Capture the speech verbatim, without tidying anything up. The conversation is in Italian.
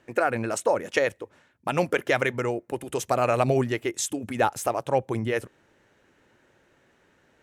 entrare nella storia, certo, ma non perché avrebbero potuto sparare alla moglie che, stupida, stava troppo indietro.